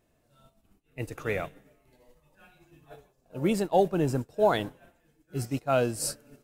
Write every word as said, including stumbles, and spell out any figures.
into Creo. The reason open is important is because